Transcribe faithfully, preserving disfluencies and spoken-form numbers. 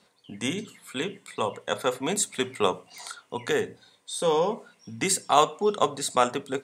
D flip-flop. F F means flip-flop. Okay, so this output of this multiplex